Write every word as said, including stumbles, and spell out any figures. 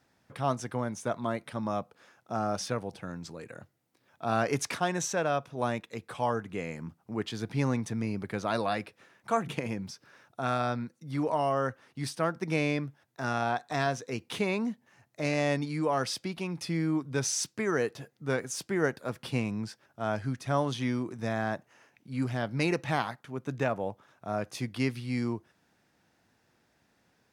consequence that might come up uh, several turns later. Uh, it's kind of set up like a card game, which is appealing to me because I like card games. Um, you are you start the game uh, as a king, and you are speaking to the spirit, the spirit of kings, uh, who tells you that you have made a pact with the devil uh, to give you